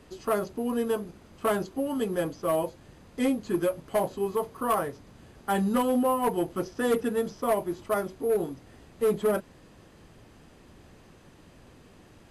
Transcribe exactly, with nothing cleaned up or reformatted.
transforming them, transforming themselves into the apostles of Christ. And no marvel, for Satan himself is transformed into an